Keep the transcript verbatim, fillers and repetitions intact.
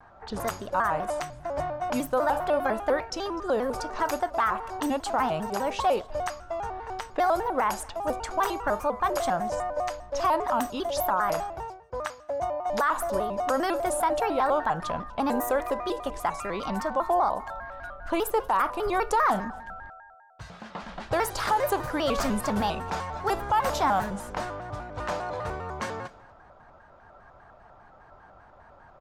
to set the eyes. Use the leftover thirteen blue to cover the back in a triangular shape. Fill in the rest with twenty purple bunchems, ten on each side. Lastly, remove the center yellow bunchem and insert the beak accessory into the hole. Place it back and you're done! There's tons of creations to make with bunchems!